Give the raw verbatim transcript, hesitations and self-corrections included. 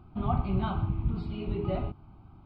Not enough to stay with them.